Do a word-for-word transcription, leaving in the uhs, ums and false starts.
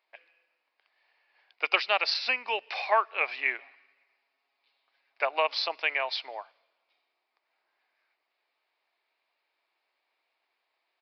That there's not a single part of you that loves something else more.